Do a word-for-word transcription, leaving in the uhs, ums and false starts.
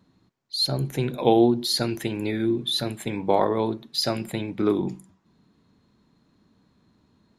Something old, something new, something borrowed, something blue.